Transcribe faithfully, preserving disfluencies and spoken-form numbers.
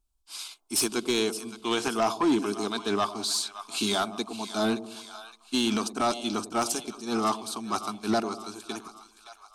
Y siento que tú ves el bajo y prácticamente el bajo es gigante como tal, y los, tra y los trastes que tiene el bajo son bastante largos, entonces tienes que